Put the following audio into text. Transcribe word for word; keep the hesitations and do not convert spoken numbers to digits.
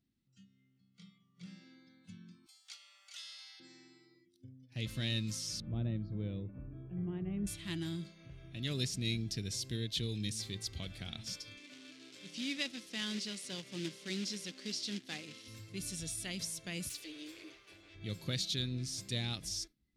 Hey friends, my name's Will. And my name's Hannah. And you're listening to the Spiritual Misfits podcast. If you've ever found yourself on the fringes of Christian faith, this is a safe space for you. Your questions, doubts,